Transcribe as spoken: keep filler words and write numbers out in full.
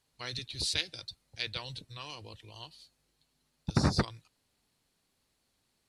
Why did you say that? I don't know about love. This is an